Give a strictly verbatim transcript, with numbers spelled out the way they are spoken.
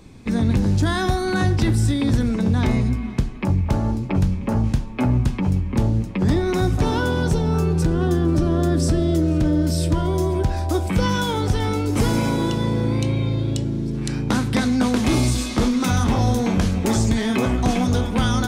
And travel like gypsies in the night. And a thousand times I've seen this road. A thousand times. I've got no roots, but my home was never on the ground.